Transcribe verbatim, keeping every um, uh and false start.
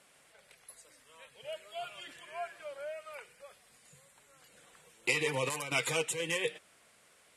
Idemo dole na kačenje.